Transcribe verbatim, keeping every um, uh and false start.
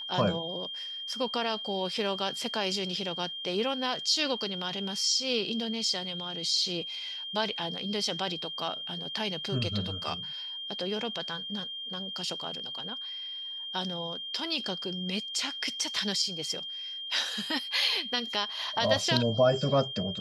あはい。の、そこからこう広が、世界中に広がって、いろんな中国にもありますし、インドネシアにもあるし、バリ、あの、インドネシア・バリとか、あの、タイのプーケッうん、うん、うん、うトとか、ん。あとヨーロッパ何、何何箇所かあるのかな。あの、とにかくめちゃくちゃ楽しいんですよ。なんか、あ、私はそのバイトがってこと